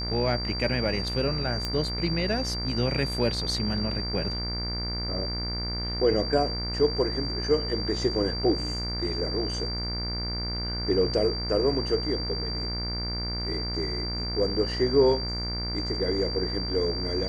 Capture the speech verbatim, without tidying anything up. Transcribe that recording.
tocó aplicarme varias. Fueron las dos primeras y dos refuerzos, si mal no recuerdo. Bueno, acá yo, por ejemplo, yo empecé con Sputnik, que es la rusa, pero tar, tardó mucho tiempo en venir. Este, y cuando llegó, viste que había, por ejemplo, una